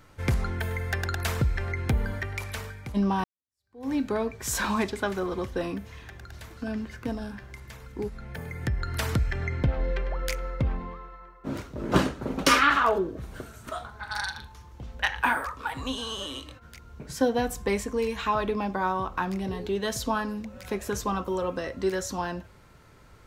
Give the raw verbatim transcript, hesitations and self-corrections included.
And my spoolie broke, so I just have the little thing. And I'm just gonna... Ooh. Ow! That hurt my knee. So that's basically how I do my brow. I'm gonna do this one, fix this one up a little bit, do this one.